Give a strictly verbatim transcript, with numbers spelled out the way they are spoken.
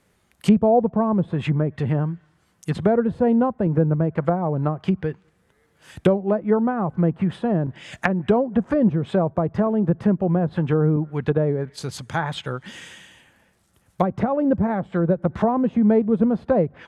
Keep all the promises you make to Him. It's better to say nothing than to make a vow and not keep it. Don't let your mouth make you sin. And don't defend yourself by telling the temple messenger, who today it's a pastor, by telling the pastor that the promise you made was a mistake.